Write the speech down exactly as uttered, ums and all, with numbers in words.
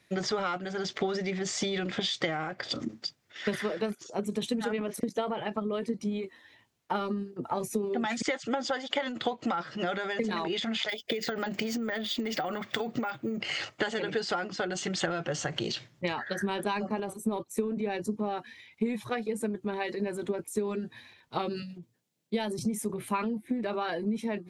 zu haben, dass er das Positive sieht und verstärkt. Und das, das, also da stimme ich ja. auf jeden Fall zu. Ich glaube halt einfach Leute, die ähm, aus so... Du meinst jetzt, man soll sich keinen Druck machen, oder wenn genau. es ihm eh schon schlecht geht, soll man diesem Menschen nicht auch noch Druck machen, dass er dafür sorgen soll, dass es ihm selber besser geht. Ja, dass man halt sagen kann, das ist eine Option, die halt super hilfreich ist, damit man halt in der Situation... Ähm, ja, sich nicht so gefangen fühlt, aber nicht halt